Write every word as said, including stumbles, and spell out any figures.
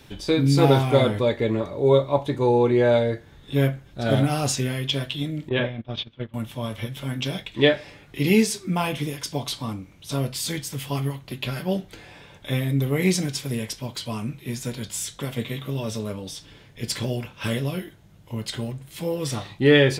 It's, it's no. sort of got like an optical audio. Yeah, it's got uh, an R C A jack in yeah. and plus a three point five headphone jack. Yeah. It is made for the Xbox One, so it suits the fibre optic cable. And the reason it's for the Xbox One is that it's graphic equalizer levels. It's called Halo, or it's called Forza. Yes,